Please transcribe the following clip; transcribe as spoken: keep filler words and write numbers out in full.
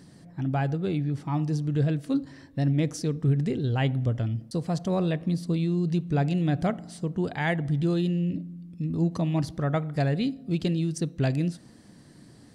And by the way, if you found this video helpful, then make sure to hit the like button. So first of all, let me show you the plugin method. So to add video in WooCommerce product gallery, we can use a plugin.